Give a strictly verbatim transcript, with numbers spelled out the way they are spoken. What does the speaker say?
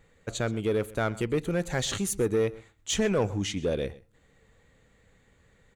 بچم میگرفتم که بتونه تشخیص بده چه نوع هوشی داره.